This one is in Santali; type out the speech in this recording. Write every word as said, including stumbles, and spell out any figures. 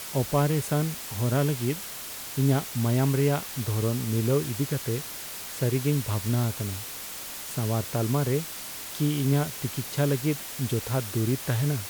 ᱚᱯᱟᱨᱮᱥᱚᱱ ᱦᱚᱨᱟ ᱞᱟᱹᱜᱤᱫ ᱤᱧᱟᱹᱜ ᱢᱟᱸᱭᱟᱱ ᱨᱮᱭᱟᱜ ᱫᱷᱚᱨᱚᱱ ᱢᱤᱞᱟᱹᱣ ᱤᱫᱤ ᱠᱟᱛᱮ ᱥᱟᱹᱨᱤᱜᱮᱧ ᱵᱷᱟᱵᱽᱱᱟ ᱟᱠᱟᱱᱟ ᱾ ᱥᱟᱣᱟᱨ ᱛᱟᱞᱢᱟ ᱨᱮ ᱠᱤ ᱤᱧᱟᱹᱜ ᱛᱤᱠᱤᱪᱪᱷᱟ ᱞᱟᱹᱜᱤᱫ ᱡᱚᱛᱷᱟᱛ ᱫᱩᱨᱤᱵ ᱛᱟᱦᱮᱱᱟ ?